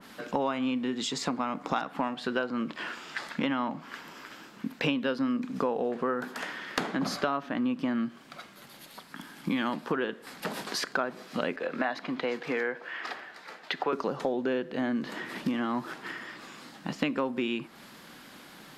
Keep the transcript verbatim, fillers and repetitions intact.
all I need is just some kind of platform so it doesn't, you know, paint doesn't go over and stuff, and you can, you know, put it scotch like a masking tape here to quickly hold it, and you know, I think it'll be